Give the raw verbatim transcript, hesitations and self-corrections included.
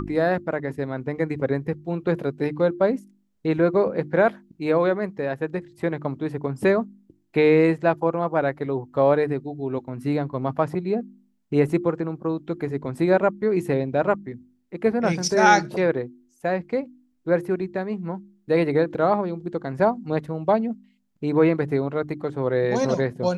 actividades para que se mantengan diferentes puntos estratégicos del país y luego esperar y obviamente hacer descripciones, como tú dices, con S E O, que es la forma para que los buscadores de Google lo consigan con más facilidad y así por tener un producto que se consiga rápido y se venda rápido. Es que suena bastante Exacto. chévere. ¿Sabes qué? Voy a ver si ahorita mismo, ya que llegué del trabajo y un poquito cansado, me voy a echar un baño y voy a investigar un ratico sobre, Bueno, sobre esto.